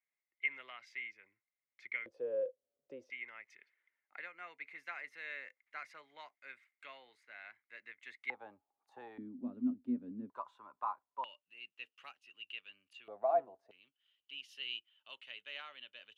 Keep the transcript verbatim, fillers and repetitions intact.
in the last season to go to D C United? I don't know, because that is a that's a lot of goals there that they've just given to. Well, they've not given; they've got something back, but they, they've practically given to a rival team. D C, okay, they are in a bit of a